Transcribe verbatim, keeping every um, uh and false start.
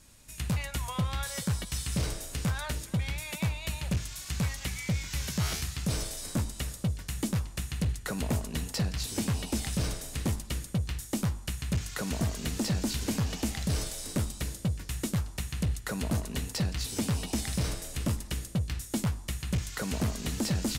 Come on and touch